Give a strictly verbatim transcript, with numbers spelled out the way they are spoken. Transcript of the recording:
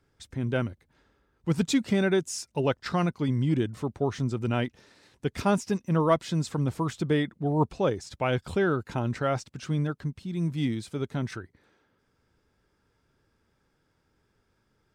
pandemic. With the two candidates electronically muted for portions of the night, the constant interruptions from the first debate were replaced by a clearer contrast between their competing views for the country.